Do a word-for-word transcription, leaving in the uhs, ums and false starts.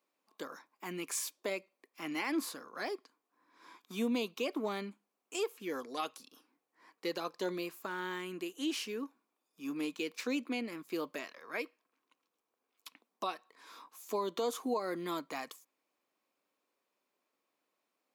and expect an answer, right? You may get one if you're lucky. The doctor may find the issue, you may get treatment and feel better, right? But for those who are not that